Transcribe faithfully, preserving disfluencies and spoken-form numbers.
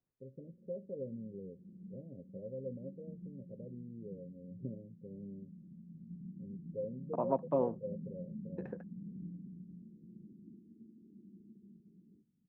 praticamente só falando inglês. Ah, falava alemão pra, assim, na padaria, né? Então, então falava pão. Pra, pra, pra...